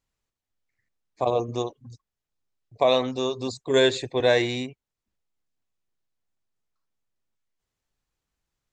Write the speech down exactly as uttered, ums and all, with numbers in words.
Falando, do- falando do- dos crush por aí.